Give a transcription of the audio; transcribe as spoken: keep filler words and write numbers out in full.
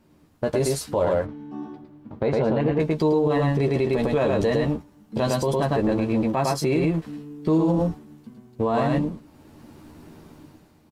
that is four. Okay, so negative two, one, three, three point one two. Then, transpose natin, nagiging positive two, one,